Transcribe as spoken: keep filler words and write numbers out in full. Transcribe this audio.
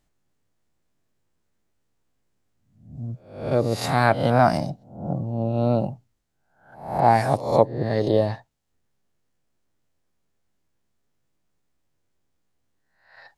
รสชาตินิดหน่อยได้ครับขอบคุณไอเดีย